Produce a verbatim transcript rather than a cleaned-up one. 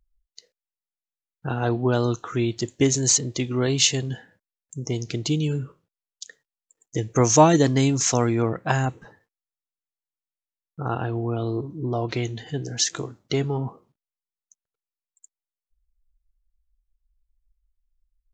I will create a business integration, then continue, then provide a name for your app. I will log in underscore demo.